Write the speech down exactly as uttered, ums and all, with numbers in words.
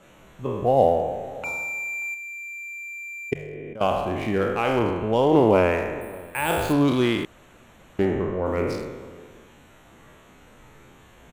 The ball. Chaos this year. I was blown away. Absolutely performance.